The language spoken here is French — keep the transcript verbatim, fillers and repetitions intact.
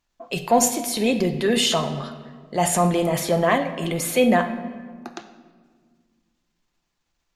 est constituée de deux chambres, l'Assemblée nationale et le Sénat.